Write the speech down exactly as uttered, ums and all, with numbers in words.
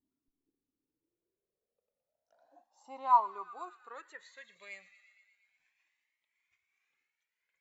сериал любовь против судьбы.